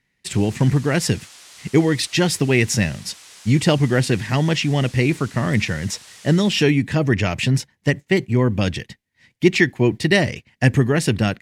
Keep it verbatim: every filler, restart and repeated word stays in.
Tool from Progressive. It works just the way it sounds. You tell Progressive how much you want to pay for car insurance, and they'll show you coverage options that fit your budget. Get your quote today at progressive dot